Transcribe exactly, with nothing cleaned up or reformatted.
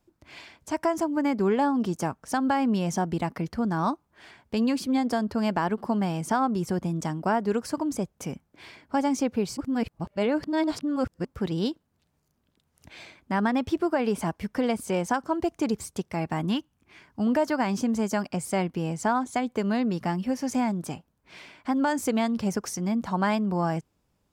착한 성분의 놀라운 기적 썬바이미에서 미라클 토너, 백육십 년 전통의 마루코메에서 미소된장과 누룩소금 세트, 화장실 필수 프리, 나만의 피부관리사 뷰클래스에서 컴팩트 립스틱 갈바닉, 온가족 안심세정 에스알비에서 쌀뜨물 미강 효소 세안제, 한 번 쓰면 계속 쓰는 더마앤모어에서